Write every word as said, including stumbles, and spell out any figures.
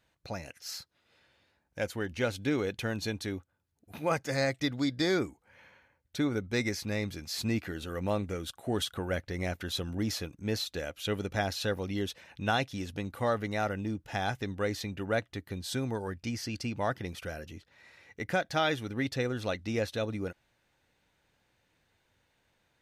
plants. That's where Just Do It turns into, what the heck did we do? Two of the biggest names in sneakers are among those course-correcting after some recent missteps. Over the past several years, Nike has been carving out a new path, embracing direct-to-consumer or D C T marketing strategies. It cut ties with retailers like D S W and